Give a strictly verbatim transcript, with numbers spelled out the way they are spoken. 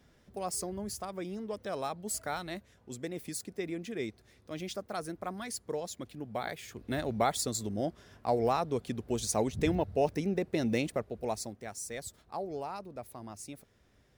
A população não estava indo até lá buscar, né, os benefícios que teriam direito. Então a gente está trazendo para mais próximo aqui no baixo, né, o Baixo Santos Dumont, ao lado aqui do posto de saúde, tem uma porta independente para a população ter acesso, ao lado da farmacinha.